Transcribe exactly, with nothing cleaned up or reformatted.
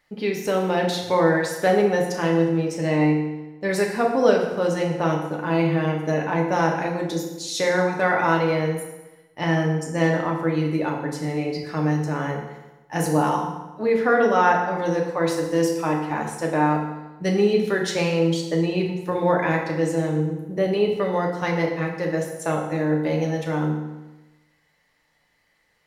Thank you so much for spending this time with me today. There's a couple of closing thoughts that I have that I thought I would just share with our audience and then offer you the opportunity to comment on as well. We've heard a lot over the course of this podcast about the need for change, the need for more activism, the need for more climate activists out there banging the drum.